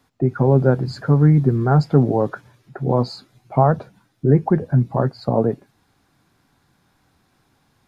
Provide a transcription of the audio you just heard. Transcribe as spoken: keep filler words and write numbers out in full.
They called that discovery the "masterwork"; it was part liquid and part solid.